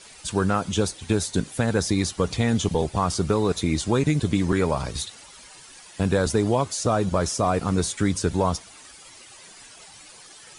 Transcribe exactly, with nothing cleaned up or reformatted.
were not just distant fantasies but tangible possibilities waiting to be realized. And as they walked side by side on the streets of Los